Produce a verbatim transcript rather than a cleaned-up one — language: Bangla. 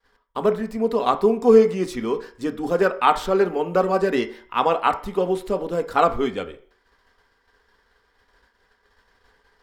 আমার রীতিমতো আতঙ্ক হয়ে গিয়েছিল যে দু হাজার আট সালের মন্দার বাজারে আমার আর্থিক অবস্থা বোধহয় খারাপ হয়ে যাবে।